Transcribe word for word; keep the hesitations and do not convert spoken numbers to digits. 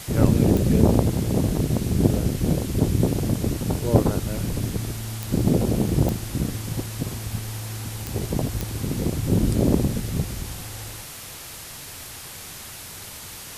Apparently it's good. Floor right there.